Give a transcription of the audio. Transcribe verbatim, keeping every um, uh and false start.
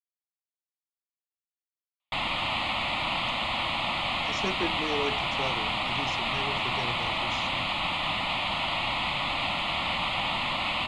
I secretly like to travel. I just never forget about this.